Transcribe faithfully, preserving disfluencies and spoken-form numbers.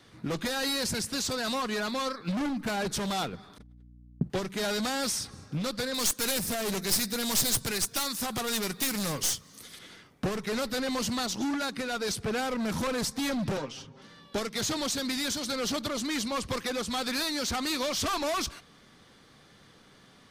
Lo que hay es exceso de amor, y el amor nunca ha hecho mal. Porque además no tenemos pereza, y lo que sí tenemos es prestanza para divertirnos. Porque no tenemos más gula que la de esperar mejores tiempos. Porque somos envidiosos de nosotros mismos, porque los madrileños amigos somos...